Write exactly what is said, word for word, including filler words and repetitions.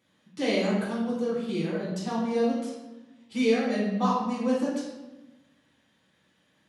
Dare come wither here and tell me of it? Here and mock me with it?